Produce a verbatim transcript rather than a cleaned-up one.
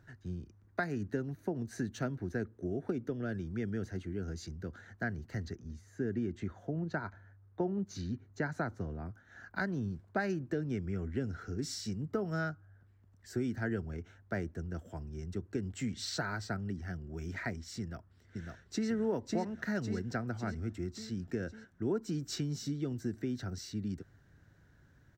你拜登讽刺川普在国会动乱里面没有采取任何行动，那你看着以色列去轰炸攻击加萨走廊啊，你拜登也没有任何行动啊，所以他认为拜登的谎言就更具杀伤力和危害性哦。其实如果光看文章的话，你会觉得是一个逻辑清晰、用字非常犀利的